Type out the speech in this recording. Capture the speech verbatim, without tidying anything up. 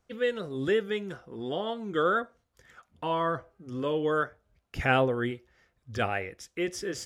even living longer are lower calorie diets. It's as